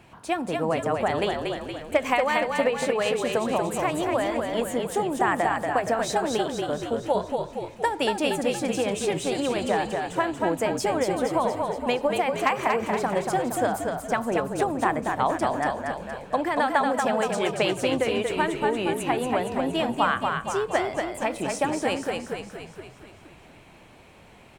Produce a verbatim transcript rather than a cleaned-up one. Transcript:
这样的一个外交惯例，在台湾这被视为是总统蔡英文一次重大的外交胜利和突破。到底这一次的事件是不是意味着川普在就任之后，美国在台海问题上的政策将会有重大的调整呢？我们看到到目前为止，北京对于川普与蔡英文通电话，基本采取相对